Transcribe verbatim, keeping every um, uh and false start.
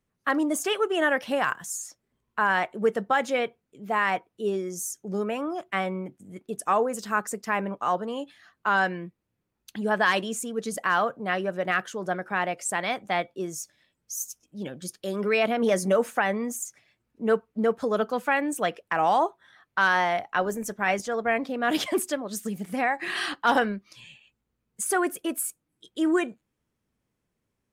I mean, the state would be in utter chaos uh, with a budget that is looming, and it's always a toxic time in Albany. Um, you have the I D C, which is out. Now you have an actual Democratic Senate that is, you know, just angry at him. He has no friends, no no political friends, like at all. Uh, I wasn't surprised Gillibrand came out against him. I'll just leave it there. Um, so it's it's it would